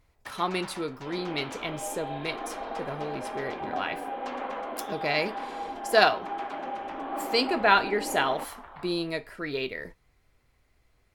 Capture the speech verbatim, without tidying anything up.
come into agreement and submit to the Holy Spirit in your life. Okay? So, think about yourself being a creator.